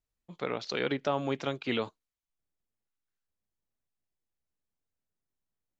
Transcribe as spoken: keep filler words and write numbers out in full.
pero estoy ahorita muy tranquilo.